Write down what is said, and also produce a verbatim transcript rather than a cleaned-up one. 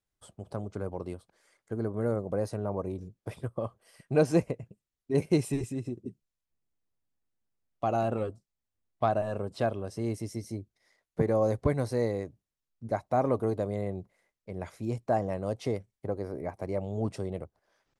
Me gustan mucho los deportivos. Creo que lo primero que me compraría es el Lamborghini, pero no sé. Sí, sí, sí, sí. Para derro- para derrocharlo, sí, sí, sí, sí. Pero después, no sé, gastarlo creo que también en, en la fiesta, en la noche, creo que gastaría mucho dinero.